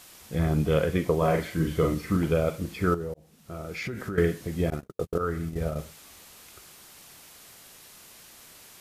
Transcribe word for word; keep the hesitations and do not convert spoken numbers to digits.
And uh, I think the lag screws going through that material uh, should create, again, a very uh,